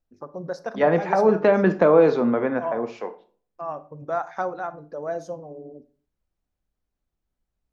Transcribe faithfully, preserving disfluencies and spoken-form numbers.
فكنت بستخدم يعني حاجه اسمها بتحاول تعمل بيرفكت. توازن ما بين الحياة اه والشغل. اه كنت بحاول اعمل توازن